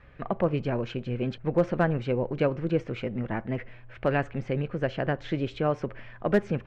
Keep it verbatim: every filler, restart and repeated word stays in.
Opowiedziało się dziewięć. W głosowaniu wzięło udział dwudziestu siedmiu radnych. W podlaskim sejmiku zasiada trzydzieści osób. Obecnie w